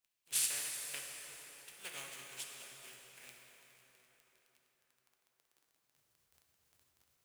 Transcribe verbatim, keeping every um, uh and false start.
O cérebro é muito legal de estudar.